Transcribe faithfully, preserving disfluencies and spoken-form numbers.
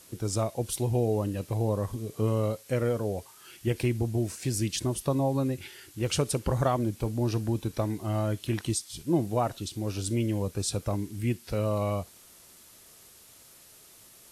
за обслуговування того ер ер о, який би був фізично встановлений. Якщо це програмний, то може бути там кількість, ну, вартість може змінюватися там від